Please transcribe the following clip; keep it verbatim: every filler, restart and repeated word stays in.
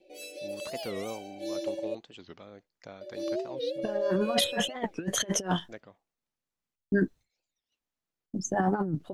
ou traiteur ou à ton compte, je sais pas, t'as, t'as une préférence? Euh, moi, je préfère être le traiteur. D'accord. Mm. Comme ça, là, on